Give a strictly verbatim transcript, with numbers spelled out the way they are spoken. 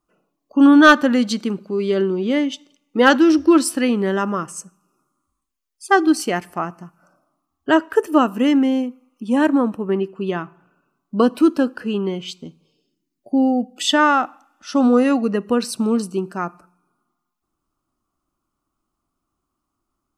Cununată legitim cu el nu ești, mi-aduci guri străine la masă. S-a dus iar fata. La câtva vreme iar m-am pomenit cu ea, bătută câinește, cu pșa șomoiogul de păr smulți din cap.